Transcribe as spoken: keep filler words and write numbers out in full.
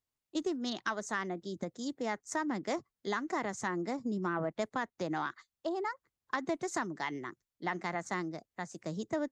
ඉතින් මේ අවසාන ගීත කීපයත් සමග ලංකා රසාංග නිමාවටපත් වෙනවා. එහෙනම් අදට සමුගන්නම්. ලංකා රසාංග රසික හිතවතුන්